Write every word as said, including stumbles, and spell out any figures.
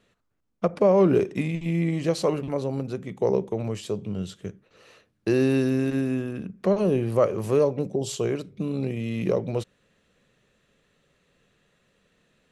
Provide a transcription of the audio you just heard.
Ah pá, olha, e já sabes mais ou menos aqui qual é, qual é o meu estilo de música. Eh, pá, vai, vai a algum concerto e alguma.